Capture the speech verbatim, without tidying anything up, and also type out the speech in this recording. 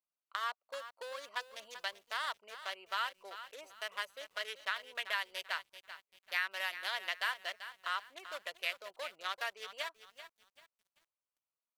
आपको कोई हक नहीं बनता अपने परिवार को इस तरह से परेशानी में डालने का। कैमरा न लगाकर आपने तो डकैतों को न्योता दे दिया।